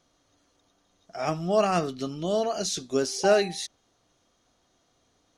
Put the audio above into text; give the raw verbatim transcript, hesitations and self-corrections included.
Ɛemmur Ɛebdennur aseggas-a yeskiddib.